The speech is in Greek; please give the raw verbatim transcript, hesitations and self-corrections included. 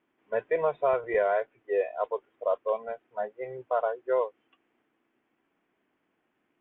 Με τίνος άδεια έφυγε από τους στρατώνες να γίνει παραγιός;